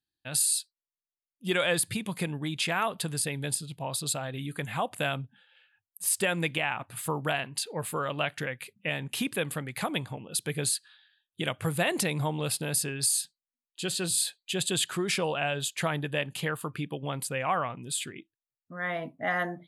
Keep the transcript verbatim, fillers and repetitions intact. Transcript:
you know, as people can reach out to the Saint Vincent de Paul Society, you can help them stem the gap for rent or for electric and keep them from becoming homeless, because, you know, preventing homelessness is just as just as crucial as trying to then care for people once they are on the street. Right. And